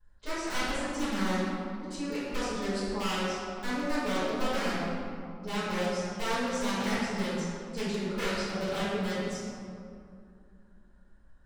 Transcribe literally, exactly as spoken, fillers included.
Just opposite to nine, the two inquisitors paused under the road below. Doubtless, that was some accident, due to the course of the arguments.